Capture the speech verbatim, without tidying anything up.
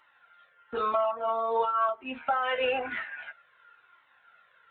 Tomorrow I'll be fighting